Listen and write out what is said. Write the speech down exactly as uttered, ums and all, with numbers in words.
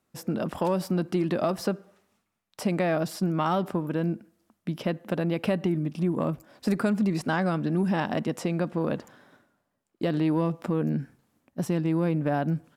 sådan, og prøver sådan at dele det op, så tænker jeg også sådan meget på, hvordan, vi kan, hvordan jeg kan dele mit liv op. Så det er kun fordi, vi snakker om det nu her, at jeg tænker på, at jeg lever på en, altså jeg lever i en verden,